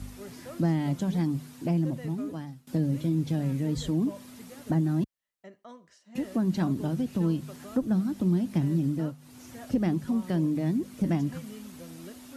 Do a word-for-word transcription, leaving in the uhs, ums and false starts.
Bà cho rằng đây là một món quà từ trên trời rơi xuống. Bà nói, rất quan trọng đối với tôi, lúc đó tôi mới cảm nhận được. Khi bạn không cần đến thì bạn không